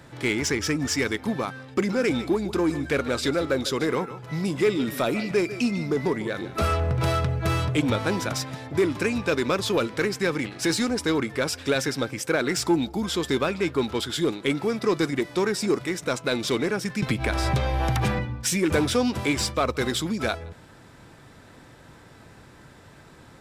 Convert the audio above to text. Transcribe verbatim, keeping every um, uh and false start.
que es esencia de Cuba, primer encuentro internacional danzonero, Miguel Failde In Memoriam. En Matanzas, del treinta de marzo al tres de abril, sesiones teóricas, clases magistrales, concursos de baile y composición, encuentro de directores y orquestas danzoneras y típicas. Si el danzón es parte de su vida,